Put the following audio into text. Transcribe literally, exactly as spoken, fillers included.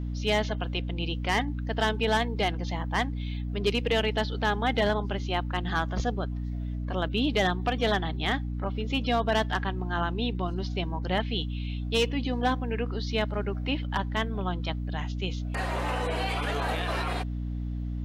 usia seperti pendidikan, keterampilan, dan kesehatan menjadi prioritas utama dalam mempersiapkan hal tersebut. Terlebih dalam perjalanannya, Provinsi Jawa Barat akan mengalami bonus demografi, yaitu jumlah penduduk usia produktif akan melonjak drastis.